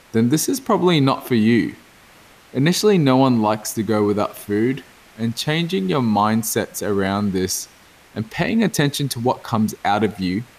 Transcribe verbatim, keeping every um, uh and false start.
then this is probably not for you. Initially, no one likes to go without food, and changing your mindsets around this and paying attention to what comes out of you